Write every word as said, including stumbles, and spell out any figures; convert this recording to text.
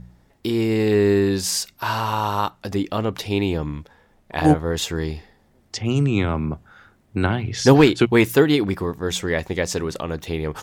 is uh, the Unobtainium anniversary. Unobtainium. Nice. No, wait, so, wait, thirty-eight week anniversary, I think I said it was Unobtainium.